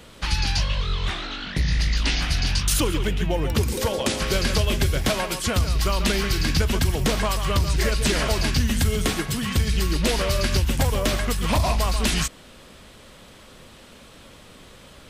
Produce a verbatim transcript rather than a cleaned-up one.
So you think you are a good fella? Then fella, get the hell out of town. Cause I'm made and you're never gonna rep out drown. So get down. All your teasers and your pleasers, you, you wanna, don't wanna, couldn't hop on my sushi.